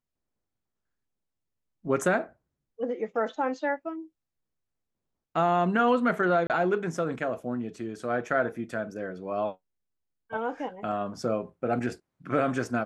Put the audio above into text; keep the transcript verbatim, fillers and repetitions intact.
What's that? Was it your first time surfing? Um, no, it was my first. I, I lived in Southern California too, so I tried a few times there as well. Oh, okay. Um, so, but I'm just, but I'm just not